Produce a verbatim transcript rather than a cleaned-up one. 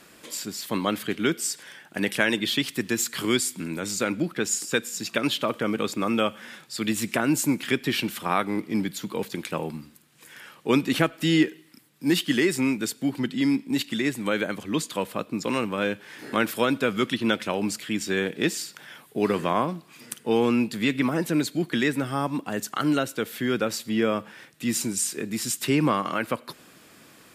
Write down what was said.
Das ist von Manfred Lütz, eine kleine Geschichte des Größten. Das ist ein Buch, das setzt sich ganz stark damit auseinander, so diese ganzen kritischen Fragen in Bezug auf den Glauben. Und ich habe die nicht gelesen, das Buch mit ihm nicht gelesen, weil wir einfach Lust drauf hatten, sondern weil mein Freund da wirklich in einer Glaubenskrise ist oder war. Und wir gemeinsam das Buch gelesen haben als Anlass dafür, dass wir dieses, dieses Thema einfach